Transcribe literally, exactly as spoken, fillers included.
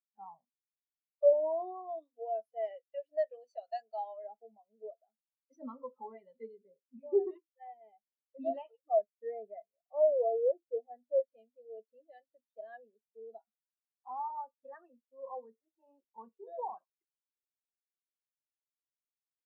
啊。哦，哇塞，就是那种小蛋糕，然后芒果的，就是芒果口味的，对对对。哇塞，应该很好吃哎，感觉。哦，我我喜欢吃甜品，我挺喜欢吃提拉米苏的。哦，提拉米苏，哦，我之前我听过。